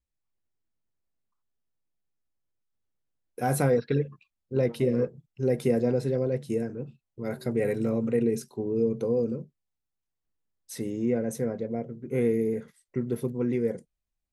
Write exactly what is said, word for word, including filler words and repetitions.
Ah, ¿sabías que la, la equidad, la equidad ya no se llama la equidad, ¿no? Van a cambiar el nombre, el escudo, todo, ¿no? Sí, ahora se va a llamar eh, Club de Fútbol Libertad.